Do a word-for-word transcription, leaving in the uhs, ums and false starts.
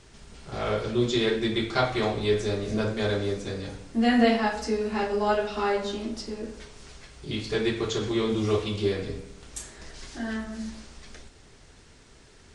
Ludzie jak gdyby kapią jedzenie, z nadmiarem jedzenia. Then they have to have a lot of hygiene too. I wtedy potrzebują dużo higieny. Um,